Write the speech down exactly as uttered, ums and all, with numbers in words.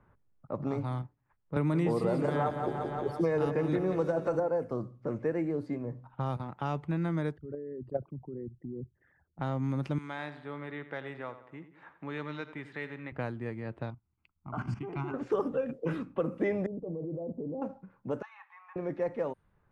अपनी। हाँ हाँ। पर मनीष और जी मैं, अगर आप उसमें अगर आपने, कंटिन्यू मजा आता जा रहा है तो चलते रहिए उसी में। हाँ हाँ, आपने ना मेरे थोड़े जख्म कुरेद दिए। आ, मतलब मैं, जो मेरी पहली जॉब थी, मुझे मतलब तीसरे ही दिन निकाल दिया गया था। अब उसकी कहानी तो, ये है। पर तीन दिन तो मजेदार थे ना, बताइए तीन दिन में क्या क्या हुआ।